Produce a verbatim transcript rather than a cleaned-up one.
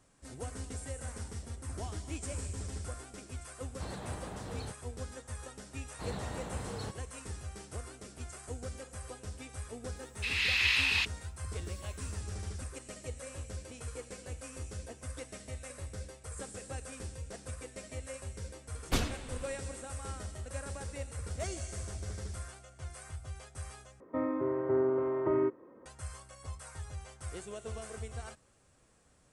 What is it? What D J? What the hit? Oh, what the hit? Oh, what the funky? Get it, get it, lagi. What the hit? Oh, what the funky? Oh, what the funky? Get it lagi. Get it, get it, get it lagi. Get it, get it, sampai pagi. Get it, get it. Silakan bergoyang bersama Negara Batin. Hey. Ini sebuah tumbang permintaan.